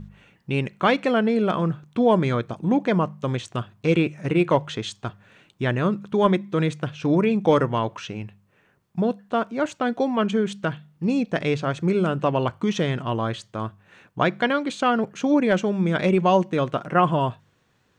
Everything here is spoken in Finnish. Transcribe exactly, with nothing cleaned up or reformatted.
niin kaikilla niillä on tuomioita lukemattomista eri rikoksista, ja ne on tuomittu niistä suuriin korvauksiin. Mutta jostain kumman syystä niitä ei saisi millään tavalla kyseenalaistaa, vaikka ne onkin saanut suuria summia eri valtiolta rahaa